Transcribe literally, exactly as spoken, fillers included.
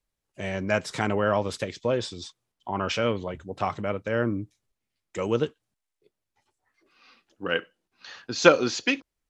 And that's kind of where all this takes place, is on our shows. Like, we'll talk about it there and go with it. Right. So speak